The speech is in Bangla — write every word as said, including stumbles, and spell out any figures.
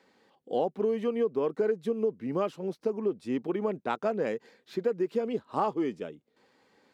অপ্রয়োজনীয় দরকারের জন্য বীমা সংস্থাগুলো যে পরিমাণ টাকা নেয় সেটা দেখে আমি হা হয়ে যাই।